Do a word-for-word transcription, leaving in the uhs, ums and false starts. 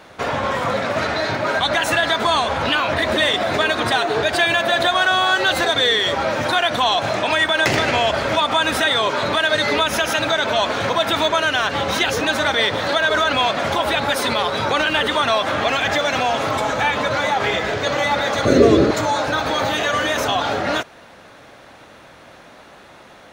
Agasira Japo, now big play, Banaguta, the China Jamano, Nasarabe, Korako, Omayabana Panamo, Wabanu Sayo, Banabari Kumasa and Gorako, Obato Banana, yes, Nasarabe, Banabarano, Kofi Akasima, Bonana Jibano, Bono Achavanamo, and Gabriabe, Gabriabe Jabano, two number